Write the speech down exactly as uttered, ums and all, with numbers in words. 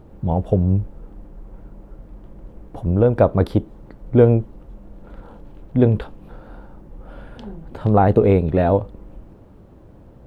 หมอผมผมเริ่มกลับมาคิดเรื่องเรื่องทำร้ายตัวเองอีกแล้ว